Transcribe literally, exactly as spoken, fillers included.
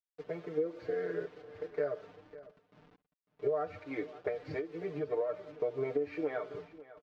Você tem que ver o que você, você quer. Eu acho que tem que ser dividido, lógico, todo o investimento.